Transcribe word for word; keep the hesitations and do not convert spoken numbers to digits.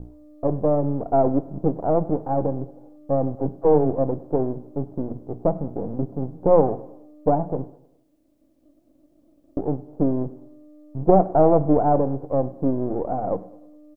and then uh, you can take all of your items and just go and exchange into the second game. You can go back and into get all of the items and to uh,